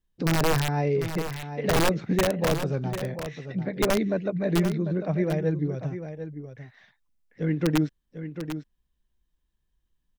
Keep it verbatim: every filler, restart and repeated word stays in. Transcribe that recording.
तुम्हारे हाय ये डायलॉग्स मुझे यार बहुत पसंद आते हैं। इनफैक्ट ये भाई मतलब मैं रील्स उसमें काफी वायरल भी हुआ था जब इंट्रोड्यूस जब इंट्रोड्यूस